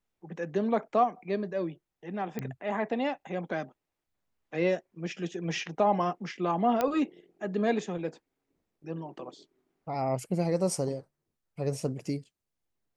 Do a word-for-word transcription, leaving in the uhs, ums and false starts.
وبتقدم لك طعم جامد قوي، لان على فكره مم. اي حاجه تانية هي متعبه. هي مش لش... مش لطعمها مش لطعمها قوي قد ما هي لسهولتها. دي النقطه بس. على فكرة في حاجات أسهل يعني، حاجات أسهل بكتير.